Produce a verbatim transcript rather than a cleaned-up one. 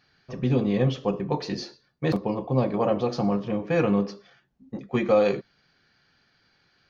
Balti pidu nii M-spordi boksis, meeskond polnud kunagi varem Saksamaal triumfeerunud, kui ka